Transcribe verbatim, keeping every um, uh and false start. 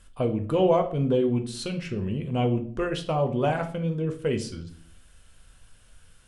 I would go up and they would censure me, and I would burst out laughing in their faces.